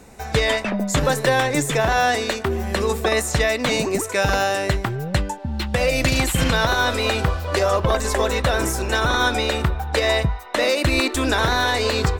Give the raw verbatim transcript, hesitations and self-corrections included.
Yeah, superstar is sky, blue face shining in sky. Baby tsunami, your body's for the dance tsunami. Yeah, baby tonight,